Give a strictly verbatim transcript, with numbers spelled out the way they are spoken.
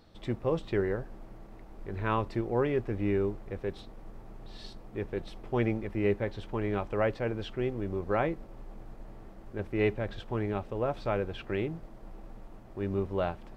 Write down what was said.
to posterior and how to orient the view. If it's if it's pointing, if the apex is pointing off the right side of the screen, we move right. And if the apex is pointing off the left side of the screen, we move left.